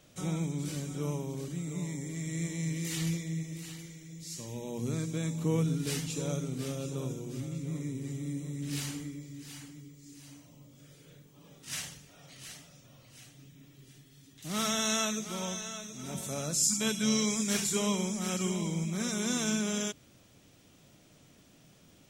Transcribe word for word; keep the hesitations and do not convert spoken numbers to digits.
داری صاحب کل کربلایی هر با نفس بدون تو حرومه